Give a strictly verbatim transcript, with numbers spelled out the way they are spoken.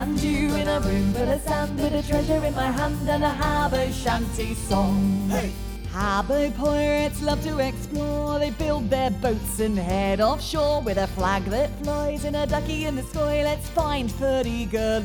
And you in a room full of sand with a treasure in my hand and a harbour shanty song. Hey! Harbour pirates love to explore. They build their boats and head offshore with a flag that flies in a ducky in the sky. Let's find thirty girls.